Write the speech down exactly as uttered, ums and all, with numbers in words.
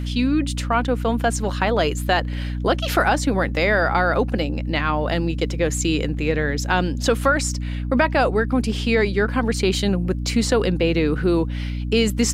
huge Toronto Film Festival highlights that, lucky for us who weren't there, are opening now and we get to go see in theaters. Um, so first, Rebecca, we're going to hear your conversation with Thuso Mbedu, who is this